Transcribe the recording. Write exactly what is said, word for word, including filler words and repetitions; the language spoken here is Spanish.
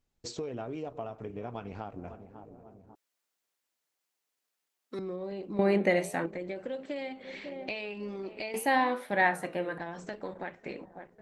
resto de la vida para aprender a manejarla. Muy, muy interesante. Yo creo que en esa frase que me acabas de compartir,